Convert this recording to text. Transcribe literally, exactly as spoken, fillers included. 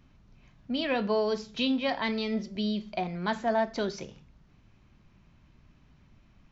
Mee Rebus, ginger onions beef and Masala Thosai.